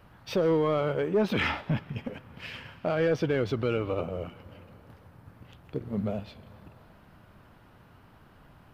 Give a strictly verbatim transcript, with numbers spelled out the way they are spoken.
So uh, yesterday, uh, yesterday was a bit of a bit of a mess.